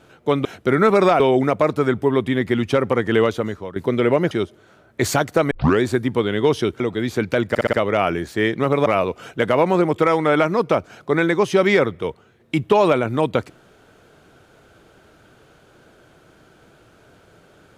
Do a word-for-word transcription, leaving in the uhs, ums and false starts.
Cuando, pero no es verdad, una parte del pueblo tiene que luchar para que le vaya mejor. Y cuando le va mejor, exactamente ese tipo de negocios, lo que dice el tal Cabrales, ¿eh? No es verdad. Le acabamos de mostrar una de las notas con el negocio abierto y todas las notas...